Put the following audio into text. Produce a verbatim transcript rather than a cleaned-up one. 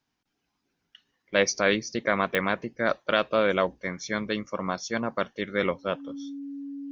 La estadística matemática trata de la obtención de información a partir de los datos.